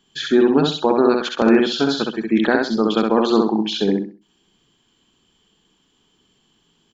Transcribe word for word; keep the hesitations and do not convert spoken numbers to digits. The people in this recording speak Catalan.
firmes poden expedir-se certificats dels acords del Consell.